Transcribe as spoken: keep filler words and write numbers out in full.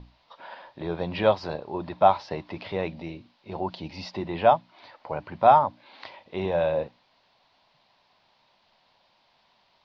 Les Avengers, au départ, ça a été créé avec des héros qui existaient déjà, pour la plupart. Et, euh,